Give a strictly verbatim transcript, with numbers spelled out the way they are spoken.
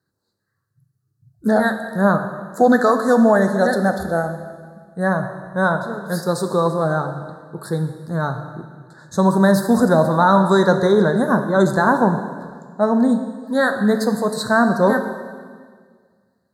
Ja. Ja. ja. Vond ik ook heel mooi dat je dat ja. toen hebt gedaan. Ja, ja. En het was ook wel zo, ja, ook geen, ja. Sommige mensen vroegen het wel van waarom wil je dat delen? Ja, juist daarom. Waarom niet? Ja. Niks om voor te schamen, toch? Ja.